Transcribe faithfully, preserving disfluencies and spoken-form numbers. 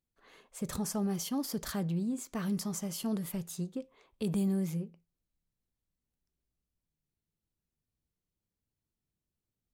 Ces transformations se traduisent par une sensation de fatigue et des nausées.